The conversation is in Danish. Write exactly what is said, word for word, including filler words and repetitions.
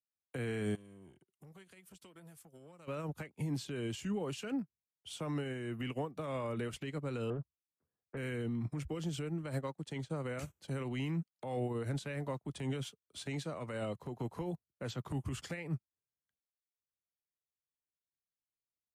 Øh, hun kunne ikke rigtig forstå den her furore, der har været omkring hendes øh, syvårige søn, som øh, ville rundt og lave slik og ballade. Øh, hun spurgte sin søn, hvad han godt kunne tænke sig at være til Halloween, og øh, han sagde, at han godt kunne tænke, tænke sig at være K K K, altså Ku Klux Klan.